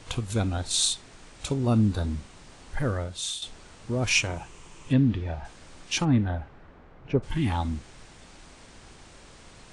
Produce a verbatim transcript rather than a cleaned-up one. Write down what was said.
to Venice, to London, Paris, Russia, India, China, Japan.